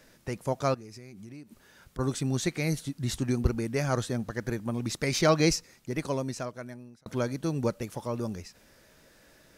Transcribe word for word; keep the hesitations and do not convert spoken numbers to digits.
take vokal guys ya. Jadi produksi musik kayaknya di studio yang berbeda harus yang pakai treatment lebih spesial guys. Jadi kalau misalkan yang satu lagi tuh buat take vokal doang guys.